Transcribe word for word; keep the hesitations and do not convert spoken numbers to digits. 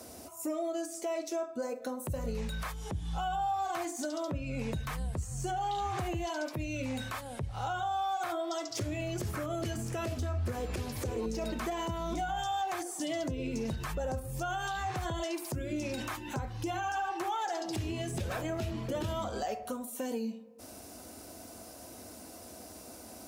From the sky drop like confetti. All eyes on me, so happy. All of my dreams from the sky drop like confetti. Drop it down, you're missing me, but I'm finally free. I got what I need, so let it rain down like confetti.